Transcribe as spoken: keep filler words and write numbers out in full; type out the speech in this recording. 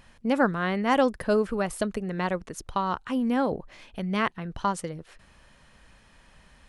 Never mind, that old cove who has something the matter with his paw, I know, and that I'm positive.